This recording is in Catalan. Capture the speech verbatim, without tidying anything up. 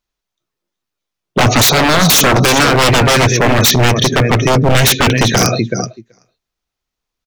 La façana s'ordena gairebé de forma simètrica a partir d'un eix vertical.